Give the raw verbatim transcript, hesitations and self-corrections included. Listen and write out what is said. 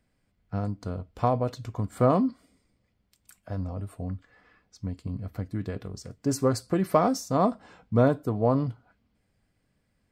and the power button to confirm. And now the phone is making a factory data reset. This works pretty fast, huh? But the one